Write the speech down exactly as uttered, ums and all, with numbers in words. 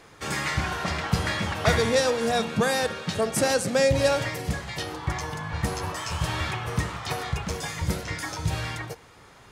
Over here we have Brad from Tasmania.